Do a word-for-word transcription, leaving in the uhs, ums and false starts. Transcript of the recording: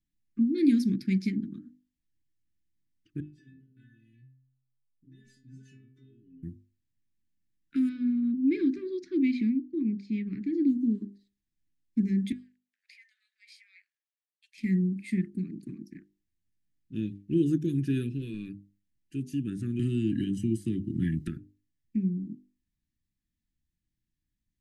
哦，那你有什么推荐的吗？推荐你是你是喜欢购物吗？嗯，没有到时候特别喜欢逛街吧，但是如果可能就会希望一天去逛一逛这样。哦，如果是逛街的话，就基本上就是原宿涩谷那一带。嗯，